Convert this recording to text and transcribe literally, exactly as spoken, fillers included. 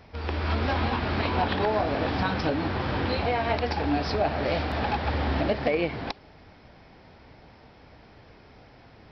差不多，長城，哎呀，喺個城啊，少下咧，喺個地。